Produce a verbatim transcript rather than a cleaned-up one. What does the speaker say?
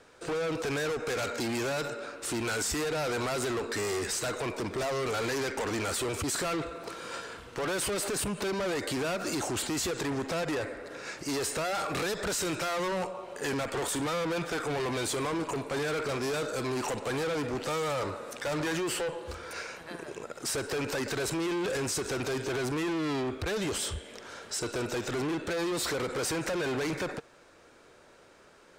puedan tener operatividad financiera, además de lo que está contemplado en la Ley de Coordinación Fiscal. Por eso este es un tema de equidad y justicia tributaria y está representado en aproximadamente, como lo mencionó mi compañera candidata, mi compañera diputada Candy Ayuso, setenta y tres mil en setenta y tres mil predios, setenta y tres mil predios que representan el veinte por ciento